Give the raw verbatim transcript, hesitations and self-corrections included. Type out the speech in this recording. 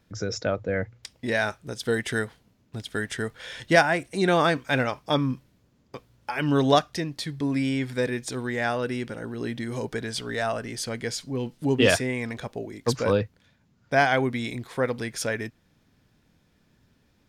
exist out there. Yeah, that's very true. That's very true. Yeah, I you know, I'm I don't know. I'm I'm reluctant to believe that it's a reality, but I really do hope it is a reality. So I guess we'll we'll be yeah. seeing in a couple weeks. Hopefully. But that I would be incredibly excited.